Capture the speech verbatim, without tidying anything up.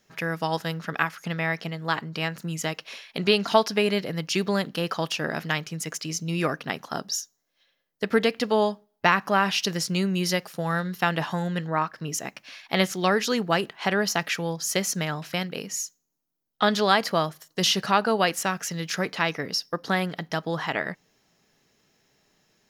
after evolving from African American and Latin dance music and being cultivated in the jubilant gay culture of nineteen sixties New York nightclubs. The predictable backlash to this new music form found a home in rock music and its largely white, heterosexual, cis male fan base. On July twelfth, the Chicago White Sox and Detroit Tigers were playing a doubleheader.